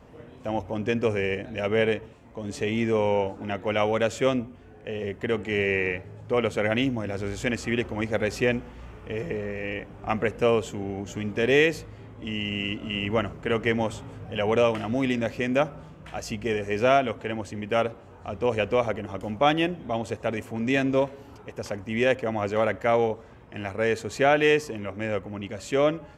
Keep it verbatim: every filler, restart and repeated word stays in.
Estamos contentos de, de haber conseguido una colaboración. Eh, creo que todos los organismos y las asociaciones civiles, como dije recién, eh, han prestado su, su interés y, y bueno, creo que hemos elaborado una muy linda agenda, así que desde ya los queremos invitar a todos y a todas a que nos acompañen. Vamos a estar difundiendo estas actividades que vamos a llevar a cabo en las redes sociales, en los medios de comunicación.